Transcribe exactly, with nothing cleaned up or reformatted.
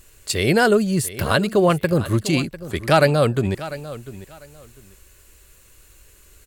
చైనాలో ఈ స్థానిక వంటకం రుచి వికారంగా ఉంటుంది.